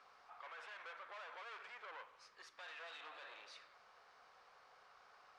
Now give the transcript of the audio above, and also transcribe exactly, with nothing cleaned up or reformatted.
Come sempre, qual è, qual è il titolo? Sparirò di Luca Risio.